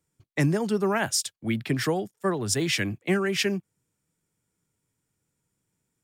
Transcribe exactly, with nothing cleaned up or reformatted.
And they'll do the rest. Weed control, fertilization, aeration,